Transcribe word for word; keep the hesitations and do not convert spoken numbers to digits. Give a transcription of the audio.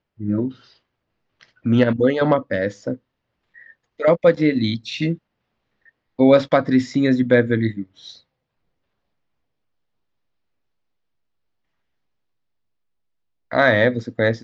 Deus, Minha Mãe é uma Peça, Tropa de Elite ou As Patricinhas de Beverly Hills? Ah, é? Você conhece